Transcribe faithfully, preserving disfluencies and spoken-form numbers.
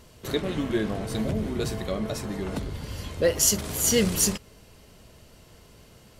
Très mal doublé, non? C'est bon ou là c'était quand même assez dégueulasse? Bah, c'est...